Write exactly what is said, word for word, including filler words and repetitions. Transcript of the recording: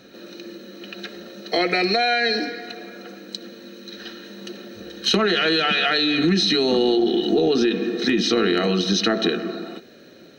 underline. Sorry, I, I, I missed your, what was it? Please, sorry, I was distracted.